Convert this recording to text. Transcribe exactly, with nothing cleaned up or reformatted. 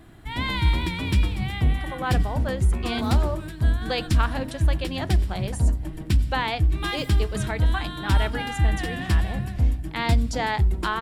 Have a lot of vulvas in Hello. Lake Tahoe, just like any other place, but it, it was hard to find. Not every dispensary had it. And uh,